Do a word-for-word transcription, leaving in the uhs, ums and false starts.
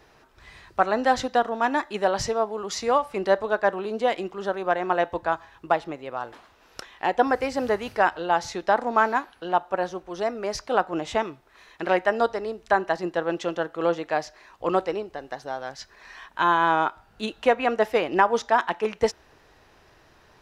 Parlem de la ciutat romana i de la seva evolució fins a l'època carolíngia, inclús arribarem a l'època baixmedieval. Tanmateix hem de dir que la ciutat romana la pressuposem més que la coneixem. En realitat no tenim tantes intervencions arqueològiques o no tenim tantes dades. I què havíem de fer? Anar a buscar aquell test